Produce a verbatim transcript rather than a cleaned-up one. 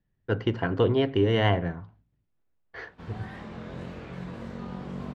Và thi thoảng tôi nhét tí a i vào.